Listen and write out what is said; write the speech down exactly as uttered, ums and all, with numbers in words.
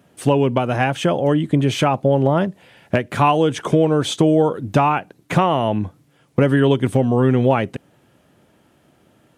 Flowood by the Half Shell, or you can just shop online at college corner store dot com, whatever you're looking for, maroon and white.